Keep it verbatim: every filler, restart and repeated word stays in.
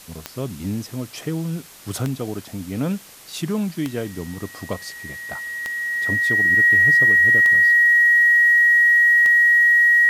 으로서 민생을 최우선적으로 챙기는 실용주의자의 면모를 부각시키겠다. 정치적으로 이렇게 해석을 해야 될 것 같습니다.